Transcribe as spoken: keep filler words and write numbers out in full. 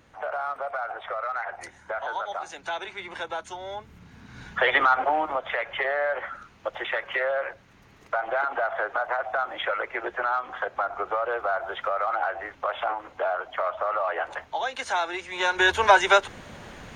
دارم و ورزشکاران عزیز در خدمتم. تبریک میگیم خدمتتون. خیلی ممنون، متشکر متشکر بنده هم در خدمت هستم. انشالله که بتونم خدمتگزار ورزشکاران عزیز باشم در چهار سال آینده. آقا این که تبریک میگن بهتون، وظیفتون